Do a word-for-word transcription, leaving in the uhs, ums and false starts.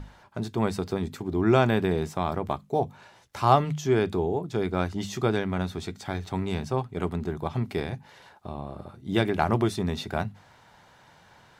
한 주 동안 있었던 유튜브 논란에 대해서 알아봤고 다음 주에도 저희가 이슈가 될 만한 소식 잘 정리해서 여러분들과 함께 어, 이야기를 나눠볼 수 있는 시간